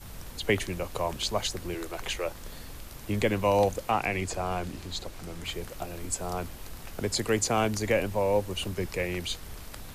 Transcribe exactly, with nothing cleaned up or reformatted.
It's patreon.com slash the Blue Room Extra. You can get involved at any time. You can stop your membership at any time. And it's a great time to get involved with some big games.